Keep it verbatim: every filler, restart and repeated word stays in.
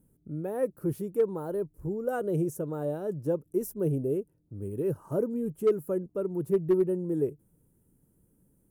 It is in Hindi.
मैं खुशी के मारे फूला नहीं समाया जब इस महीने मेरे हर म्यूचुअल फंड पर मुझे डिविडेंड मिले।